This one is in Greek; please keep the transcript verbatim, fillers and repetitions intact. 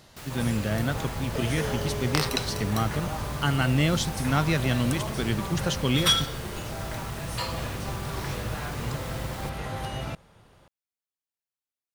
Το ενενήντα ένα το Υπουργείο Εθνικής Παιδείας και Επιστημάτων ανανέωσε την άδεια διανομής του περιοδικού στα σχολεία του.